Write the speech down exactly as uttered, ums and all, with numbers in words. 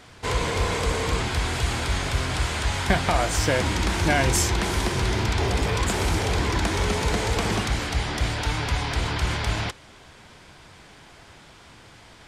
Oh, sick. Nice.